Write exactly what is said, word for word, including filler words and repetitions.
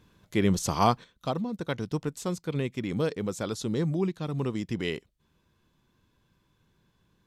කිරීම සහ කර්මාන්ත කටයුතු ප්‍රතිසංස්කරණය කිරීම එම සැලසුමේ මූලික අරමුණ වී තිබේ.